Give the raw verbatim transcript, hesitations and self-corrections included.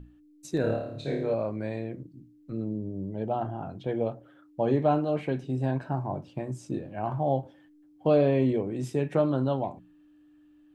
记得这个没，嗯，没办法，这个我一般都是提前看好天气，然后会有一些专门的网